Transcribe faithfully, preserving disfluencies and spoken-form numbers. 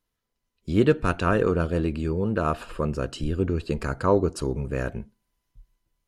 Jede Partei oder Religion darf von Satire durch den Kakao gezogen werden.